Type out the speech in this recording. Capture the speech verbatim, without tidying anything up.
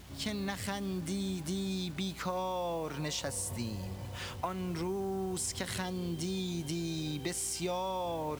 که نخندیدی بیکار نشستی، آن روز که خندیدی بسیار